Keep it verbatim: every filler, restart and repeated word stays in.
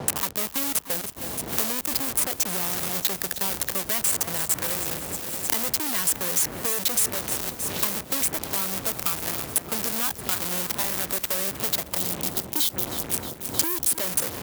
At their hands closed, the multitude set to yell in which of the crowd caressed the maskers, and the two maskers, who were just fixed, had to face the throng of the prophet and did not find the entire repertoire of Projectile too expensive